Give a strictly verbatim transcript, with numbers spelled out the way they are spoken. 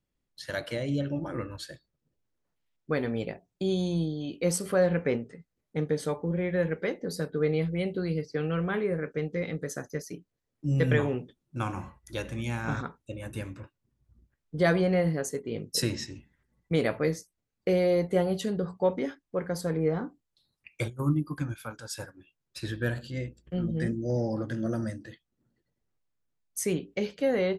¿Será que hay algo malo? No sé. Bueno, mira, y eso fue de repente. Empezó a ocurrir de repente, o sea, tú venías bien, tu digestión normal y de repente empezaste así. Te No, pregunto, no, no, ya tenía, ajá, tenía tiempo. ya viene desde hace tiempo. Sí, sí. Mira, pues, eh, ¿te han hecho endoscopias por casualidad? Es lo único que me falta hacerme. Si supieras que lo Ujú. tengo, lo tengo en la mente. Sí, es que de